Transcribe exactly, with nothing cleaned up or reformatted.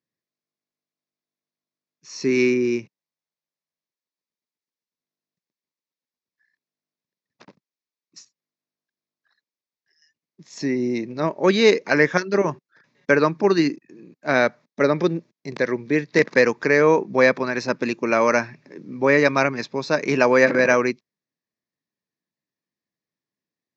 Sí. Sí, no. Oye, Alejandro, perdón por di ah, perdón por interrumpirte, pero creo voy a poner esa película ahora. Voy a llamar a mi esposa y la voy a ver ahorit